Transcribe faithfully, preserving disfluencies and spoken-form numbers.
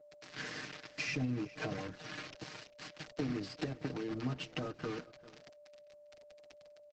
shiny color. It is definitely much darker